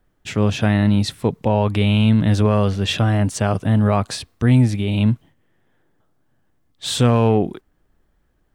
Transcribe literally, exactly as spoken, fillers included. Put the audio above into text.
Cheyenne East football game, as well as the Cheyenne South and Rock Springs game. So